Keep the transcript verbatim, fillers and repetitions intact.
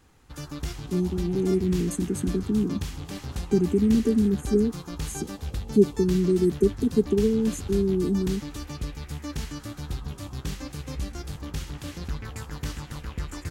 Cuando era mil novecientos cincuenta y uno, pero tiene una tecnología que cuando detecta que tú eres eh, humano,